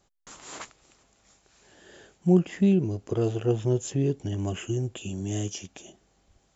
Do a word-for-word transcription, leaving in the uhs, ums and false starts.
мультфильмы про разноцветные машинки и мячики